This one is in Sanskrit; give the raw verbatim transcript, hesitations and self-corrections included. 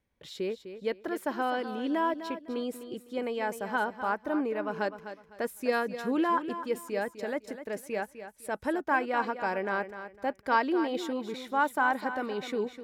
यत्र सः लीला चिट्णीस् इत्यनया सह पात्रं निरवहत्, तस्य झूला इत्यस्य चलच्चित्रस्य सफलतायाः कारणात् तत्कालीनेषु विश्वासार्हतमेषु